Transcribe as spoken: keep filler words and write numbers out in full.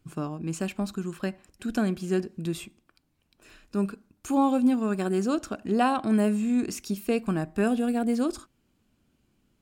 fort, mais ça je pense que je vous ferai tout un épisode dessus. Donc pour en revenir au regard des autres, là on a vu ce qui fait qu'on a peur du regard des autres.